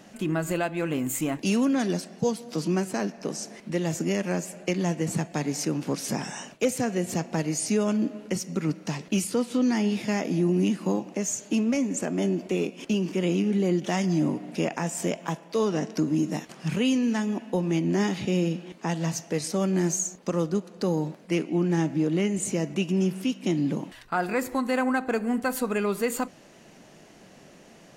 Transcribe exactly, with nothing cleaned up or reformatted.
víctimas de la violencia. Y uno de los costos más altos de las guerras es la desaparición forzada. Esa desaparición es brutal. Y sos una hija y un hijo, es inmensamente increíble el daño que hace a toda tu vida. Rindan homenaje a las personas producto de una violencia, dignifíquenlo. Al responder a una pregunta sobre los desaparecidos,